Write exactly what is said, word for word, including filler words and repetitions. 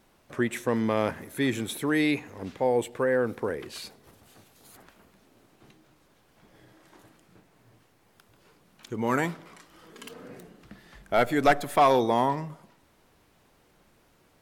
Preach from uh, Ephesians three on Paul's prayer and praise. Good morning. Uh, if you'd like to follow along